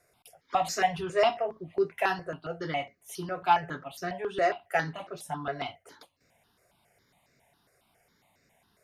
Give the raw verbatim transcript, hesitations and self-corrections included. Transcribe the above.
Per Sant Josep el cucut canta tot dret. Si no canta per Sant Josep, canta per Sant Benet.